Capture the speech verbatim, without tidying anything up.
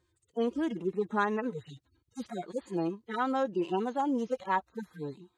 included with your Prime membership. To start listening, download the Amazon Music app for free.